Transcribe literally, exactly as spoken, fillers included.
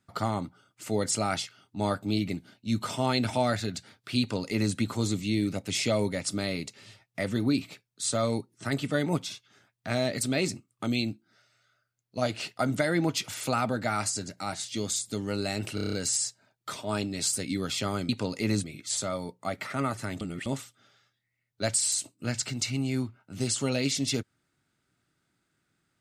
com forward slash Mark Megan. You kind-hearted people, it is because of you that the show gets made every week. So thank you very much. Uh, it's amazing. I mean, like, I'm very much flabbergasted at just the relentless kindness that you are showing people. It is me. So I cannot thank you enough. Let's, let's continue this relationship.